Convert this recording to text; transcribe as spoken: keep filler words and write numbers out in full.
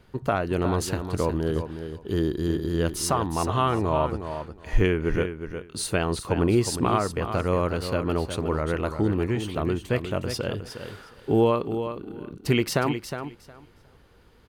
Där, ju när man sätter dem i, i, i ett sammanhang av hur svensk kommunism, arbetarrörelse men också våra relationer med Ryssland utvecklade sig. Och, och till exempel